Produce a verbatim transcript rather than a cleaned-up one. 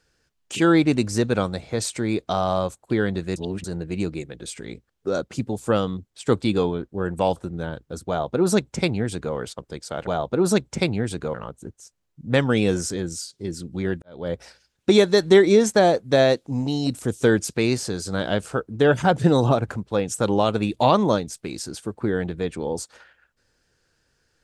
curated exhibit on the history of queer individuals in the video game industry. Uh, people from Stroked Ego were involved in that as well, but it was like ten years ago or something. So well, but it was like ten years ago or not. It's memory is is is weird that way. But yeah, that there is that that need for third spaces, and I, I've heard there have been a lot of complaints that a lot of the online spaces for queer individuals